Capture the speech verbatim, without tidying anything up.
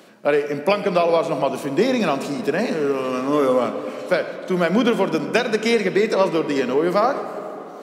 Allee, in Plankendaal waren ze nog maar de funderingen aan het gieten. Hè? Enfin, toen mijn moeder voor de derde keer gebeten was door die ooievaar,